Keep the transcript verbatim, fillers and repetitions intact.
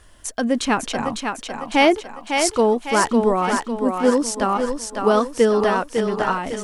of the chow chow. Head, head, skull, flat and broad, with little stalk, well filled out under the eyes.